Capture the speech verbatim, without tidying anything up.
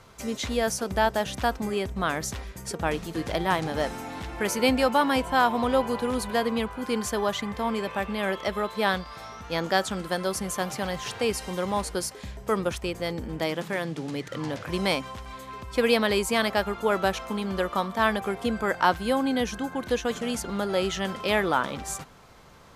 Miçia sot data shtatëmbëdhjetë mars, së pari titujt e lajmeve. Presidenti Obama i tha homologut rus Vladimir Putin se Washingtoni dhe partnerët evropian janë gatshëm të vendosin sanksione shtesë kundër Moskës për mbështetjen ndaj referendumit në Krime. Qeveria maleziane ka kërkuar bashkëpunim ndërkombëtar në kërkim për avionin e zhdukur të shoqërisë Malaysian Airlines.